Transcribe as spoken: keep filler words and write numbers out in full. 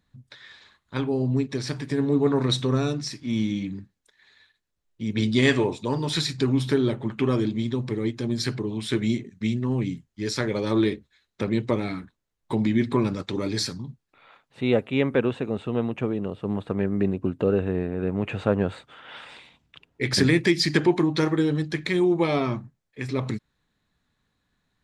Algo muy interesante, tiene muy buenos restaurantes y, y viñedos, ¿no? No sé si te gusta la cultura del vino, pero ahí también se produce vi- vino y, y es agradable también para convivir con la naturaleza, ¿no? Sí, aquí en Perú se consume mucho vino, somos también vinicultores de, de muchos años. En- Excelente. Y si te puedo preguntar brevemente, ¿qué uva es la